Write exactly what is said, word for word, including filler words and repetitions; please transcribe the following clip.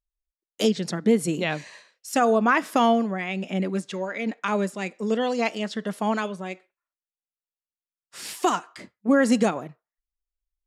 agents are busy. Yeah. So when my phone rang and it was Jordan, I was like, literally, I answered the phone. I was like, fuck, where is he going?